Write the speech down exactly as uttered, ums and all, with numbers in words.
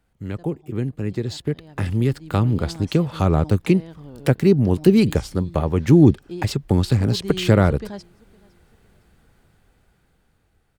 مےٚ کوٚر ایونٹ منیجرس پیٹھ اہمیت کم گژھنہٕ کیو حالاتو كِنۍ تقریب ملتوی گژھنہٕ باوجود اسہِ پونٛسہٕ ہینس پیٹھ شرارت۔